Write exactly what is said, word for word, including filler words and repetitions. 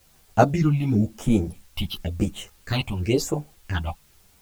Abiro limou kiny tich abich, kae to ngeso adok.